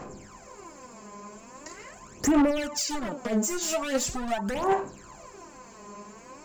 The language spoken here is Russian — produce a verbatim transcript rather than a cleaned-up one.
Ты молодчина, поддерживаешь меня, да?